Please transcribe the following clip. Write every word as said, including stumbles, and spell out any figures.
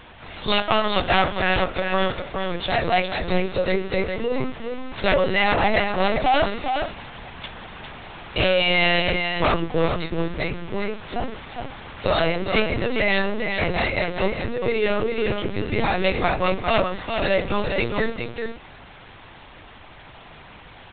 Like, I don't know, I don't know, confirm, confirm, and try to like, I think, so they, they, they move. So now I have one cup, and I'm going to do things. So I am taking them down, and I am making the video, video, you can see how I make my one cup, but I don't think everything.